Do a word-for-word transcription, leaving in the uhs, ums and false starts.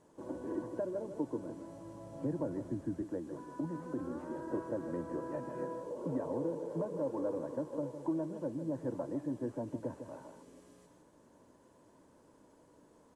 Tardará un poco más. Herbal Essences de Claymore, una experiencia totalmente orgánica. Y ahora, manda a volar a la caspa con la nueva línea Herbal Essences Anticaspa.